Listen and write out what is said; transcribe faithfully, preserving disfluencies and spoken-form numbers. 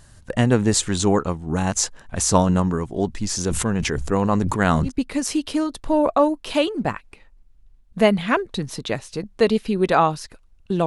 the end of this resort of rats, I saw a number of old pieces of furniture thrown on the ground. Because he killed poor old Caneback. Then Hampton suggested that if he would ask